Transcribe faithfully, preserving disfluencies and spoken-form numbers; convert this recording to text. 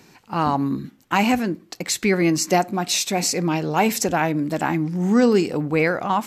Um, I haven't experienced that much stress in my life that I'm that I'm really aware of.